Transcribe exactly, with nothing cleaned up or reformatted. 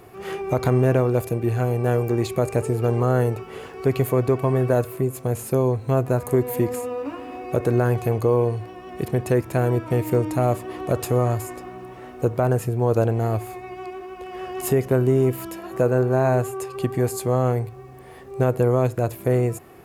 Like a meadow left behind, now English podcast is my mind. Looking for dopamine that feeds my soul, not that quick fix, but the long-term goal. It may take time, it may feel tough, but trust that balance is more than enough. Seek the lift that at last keep you strong, not the rush that fades.